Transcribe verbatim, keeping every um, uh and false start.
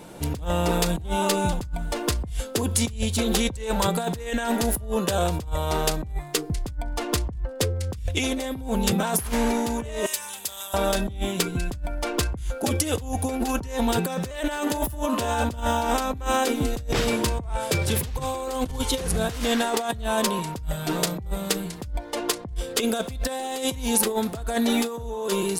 mani kuti ichinjite mwakapena ngufunda mama ine muni masure mani kuti ukungute mwakapena ngufunda mama chifukoro nkuchezga ine nabanyani mama ingapita irizgo mpaka niyo is